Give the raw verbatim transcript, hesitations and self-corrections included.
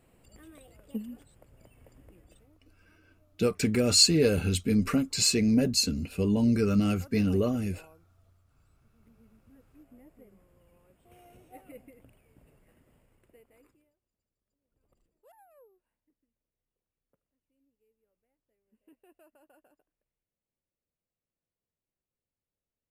Doctor Garcia has been practicing medicine for longer than I've been alive.